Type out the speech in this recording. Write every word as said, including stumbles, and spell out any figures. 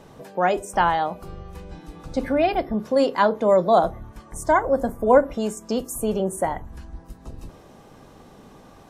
bright style. To create a complete outdoor look, start with a four-piece deep seating set.